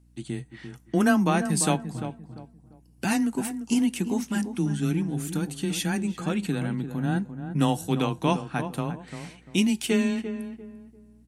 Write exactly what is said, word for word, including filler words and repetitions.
دیگه اونم باید حساب کنه. بعد میگفت اینو که گفت من دوزاریم افتاد که شاید این کاری که دارن میکنن ناخودآگاه حتی اینه که